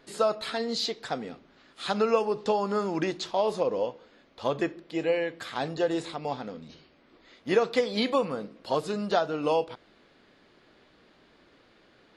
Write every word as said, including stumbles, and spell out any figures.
서 탄식하며 하늘로부터 오는 우리 처소로 덧입기를 간절히 사모하노니 이렇게 입음은 벗은 자들로